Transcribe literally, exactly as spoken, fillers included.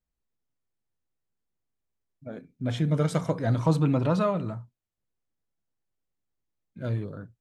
نشيد مدرسة خ... يعني خاص بالمدرسة ولا؟ ايوه ايوه.